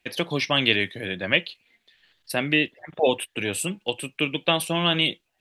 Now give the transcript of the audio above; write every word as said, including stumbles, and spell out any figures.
metre koşman gerekiyor demek. Sen bir tempo oturtturuyorsun. Oturtturduktan sonra hani